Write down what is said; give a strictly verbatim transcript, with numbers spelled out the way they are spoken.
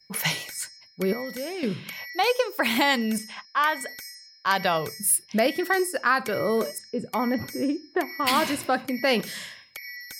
face. We all do. Making friends as adults. Making friends as adults is honestly the hardest fucking thing.